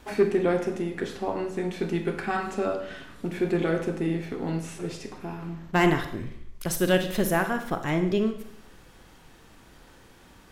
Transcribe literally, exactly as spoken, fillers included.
Für die Leute, die gestorben sind, für die Bekannte und für die Leute, die für uns wichtig waren. Weihnachten. Das bedeutet für Sarah vor allen Dingen